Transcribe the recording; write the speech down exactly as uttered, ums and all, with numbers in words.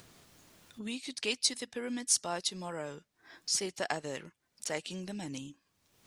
"We could get to the pyramid spire tomorrow," said the other, taking the money.